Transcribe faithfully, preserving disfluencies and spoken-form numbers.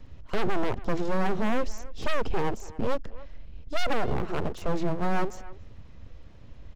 I will not give you a horse. You can't speak. You don't know how to choose your words.